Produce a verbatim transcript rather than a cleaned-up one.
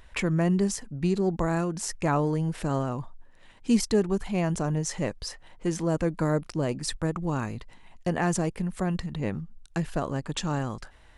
tremendous, beetle-browed, scowling fellow. He stood with hands on his hips, his leather-garbed legs spread wide, and as I confronted him, I felt like a child.